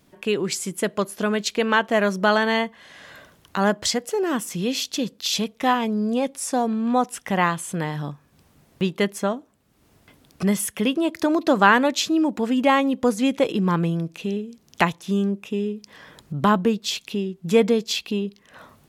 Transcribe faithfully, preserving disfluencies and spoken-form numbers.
Taky už sice pod stromečkem máte rozbalené, ale přece nás ještě čeká něco moc krásného. Víte co? Dnes klidně k tomuto vánočnímu povídání pozvěte i maminky, tatínky, babičky, dědečky,